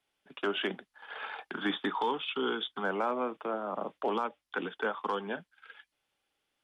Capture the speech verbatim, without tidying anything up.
δικαιοσύνη. Δυστυχώς στην Ελλάδα τα πολλά τελευταία χρόνια